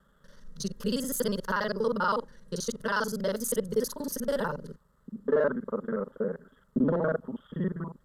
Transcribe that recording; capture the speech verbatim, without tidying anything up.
de crise sanitária global, este prazo deve ser desconsiderado. Deve fazer as férias. Não é possível